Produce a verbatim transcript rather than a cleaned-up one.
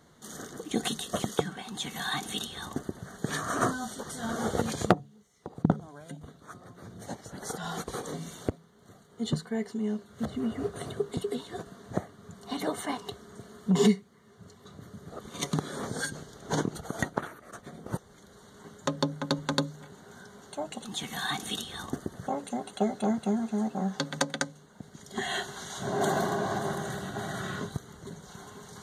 You can do YouTube engine on video. I'll fix it on. Alright. It's like, stop. It just cracks me up. Hello, friend. Engine on video.